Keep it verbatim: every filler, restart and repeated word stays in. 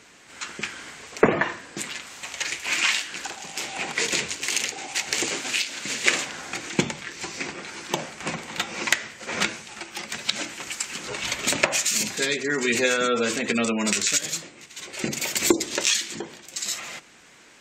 Okay, here we have, I think, another one of the same.